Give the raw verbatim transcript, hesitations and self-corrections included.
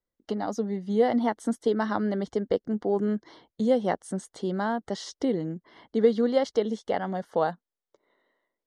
genauso wie wir ein Herzensthema haben, nämlich den Beckenboden, ihr Herzensthema, das Stillen. Liebe Julia, stell dich gerne mal vor.